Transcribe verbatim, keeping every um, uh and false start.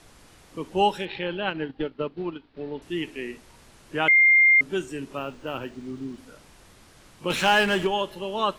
كوخي خيلان الجردبول البوليطيقي يا بزن فاداها جلولوسا بخاينة جو أطروات